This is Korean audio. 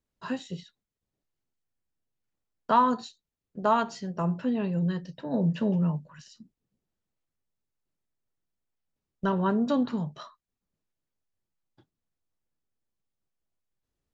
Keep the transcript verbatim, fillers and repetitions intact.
할 수 있어. 나, 지- 나 지금 남편이랑 연애할 때 통화 엄청 오래 하고 그랬어. 나 완전 통화파.